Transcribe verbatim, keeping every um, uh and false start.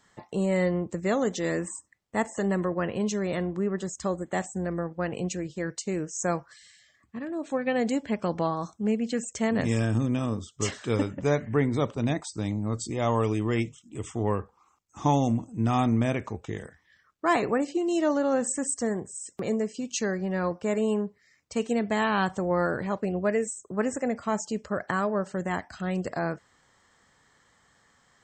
in the villages, that's the number one injury. And we were just told that that's the number one injury here too. So I don't know if we're going to do pickleball, maybe just tennis. Yeah, who knows? But uh, that brings up the next thing. What's the hourly rate for home non-medical care? Right. What if you need a little assistance in the future, you know, getting, taking a bath or helping? What is, what is it going to cost you per hour for that kind of